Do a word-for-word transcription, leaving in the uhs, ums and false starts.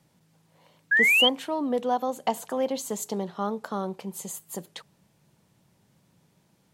The central mid-levels escalator system in Hong Kong consists of